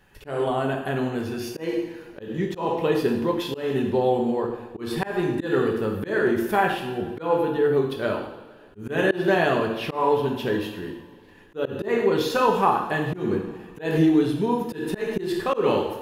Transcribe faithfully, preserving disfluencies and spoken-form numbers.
Carolina and on his estate at Utah Place in Brooks Lane in Baltimore, was having dinner at the very fashionable Belvedere Hotel, then as now at Charles and Chase Street. The day was so hot and humid that he was moved to take his coat off